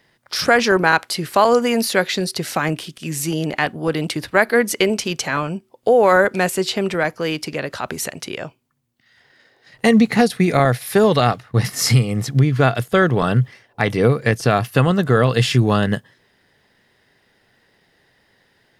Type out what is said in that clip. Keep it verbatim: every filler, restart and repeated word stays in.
treasure map to follow the instructions to find Kiki's zine at Wooden Tooth Records in T-Town, or message him directly to get a copy sent to you. And because we are filled up with zines, we've got a third one. I do. It's uh, Film on the Girl, issue one.